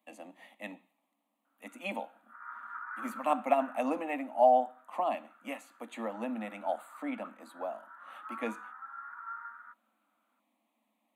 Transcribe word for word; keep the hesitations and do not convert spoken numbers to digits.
and it's evil. Because, but I'm, but I'm eliminating all crime. Yes, but you're eliminating all freedom as well. Because